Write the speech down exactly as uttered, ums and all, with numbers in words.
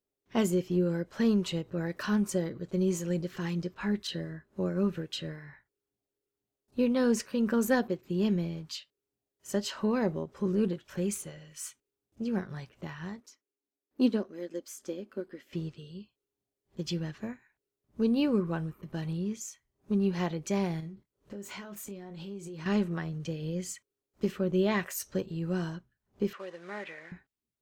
as if you were a plane trip or a concert with an easily defined departure or overture. Your nose crinkles up at the image. Such horrible, polluted places. You aren't like that. You don't wear lipstick or graffiti. Did you ever? When you were one with the bunnies, when you had a den, those halcyon hazy hive mind days, before the axe split you up, before the murder,